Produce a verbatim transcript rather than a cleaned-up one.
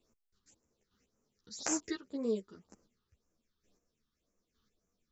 супер книга